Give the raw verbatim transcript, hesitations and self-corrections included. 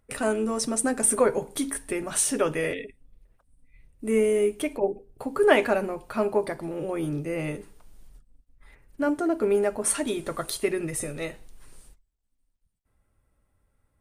感動します。なんかすごい大きくて真っ白で、で、結構国内からの観光客も多いんで、なんとなくみんなこうサリーとか着てるんですよね。